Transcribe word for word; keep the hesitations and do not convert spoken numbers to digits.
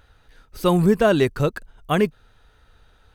संहिता लेखक आणि